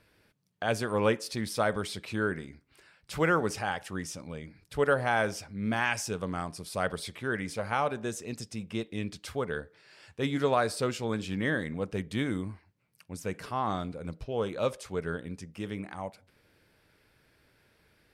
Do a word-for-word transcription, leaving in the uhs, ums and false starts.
As it relates to cybersecurity, Twitter was hacked recently. Twitter has massive amounts of cybersecurity. So how did this entity get into Twitter? They utilized social engineering. What they do was they conned an employee of Twitter into giving out